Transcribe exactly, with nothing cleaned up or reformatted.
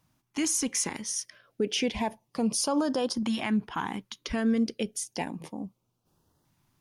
This success, which should have consolidated the empire, determined its downfall.